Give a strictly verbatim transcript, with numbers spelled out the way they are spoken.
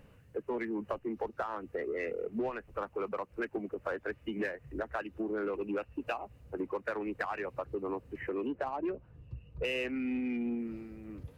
è stato un risultato importante, e buona è stata la collaborazione comunque fra le tre sigle sindacali pur nelle loro diversità, il corteo unitario ha fatto da uno striscione unitario. E,